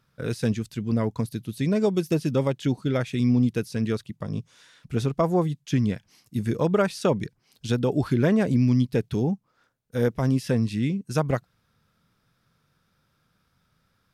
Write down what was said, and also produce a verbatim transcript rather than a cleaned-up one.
sędziów Trybunału Konstytucyjnego, by zdecydować, czy uchyla się immunitet sędziowski pani profesor Pawłowicz, czy nie. I wyobraź sobie, że do uchylenia immunitetu pani sędzi zabrakło